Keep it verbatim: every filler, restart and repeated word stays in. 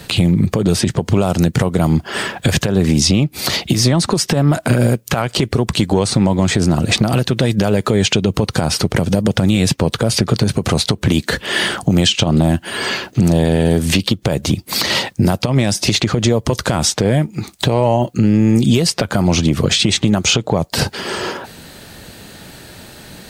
taki dosyć popularny program w telewizji i w związku z tym e, takie próbki głosu mogą się znaleźć. No ale tutaj daleko jeszcze do podcastu, prawda? Bo to nie jest podcast, tylko to jest po prostu plik umieszczony e, w Wikipedii. Natomiast jeśli chodzi o podcasty, to mm, jest taka możliwość. Jeśli na przykład